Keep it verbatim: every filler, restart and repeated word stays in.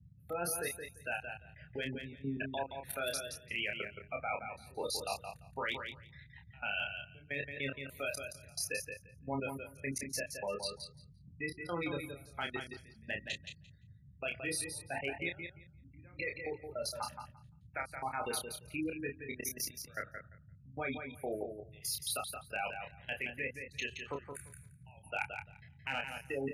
first thing that when we on our first video about what stuff break, uh, in the first step, one of the things we said was this is only the time this is meant. Like this behavior, you don't get caught the first time. That's not how this was. He would have been doing this forever. Way before this stuff stuff out. I think this is just just proof of that. And I still